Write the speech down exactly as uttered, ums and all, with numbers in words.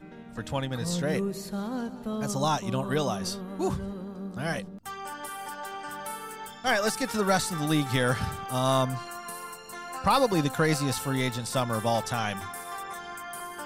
for twenty minutes straight. That's a lot. You don't realize. Whew. All right. All right, let's get to the rest of the league here. Um, probably the craziest free agent summer of all time.